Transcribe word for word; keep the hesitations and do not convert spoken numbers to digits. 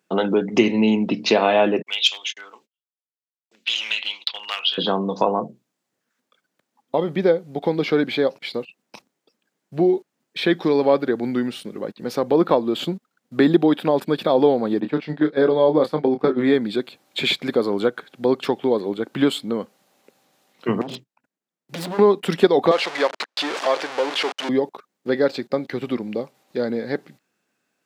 Hani, böyle, derine indikçe hayal etmeye çalışıyorum. Bilmediğim tonlarca canlı falan. Abi bir de bu konuda şöyle bir şey yapmışlar. Bu şey kuralı vardır ya, bunu duymuşsundur belki. Mesela balık avlıyorsun. Belli boyutun altındakini avlamaman gerekiyor. Çünkü eğer onu avlarsan balıklar üreyemeyecek. Çeşitlilik azalacak. Balık çokluğu azalacak. Biliyorsun değil mi? Hı hı. Biz bunu Türkiye'de o kadar çok yaptık ki artık balık çokluğu yok. Ve gerçekten kötü durumda. Yani hep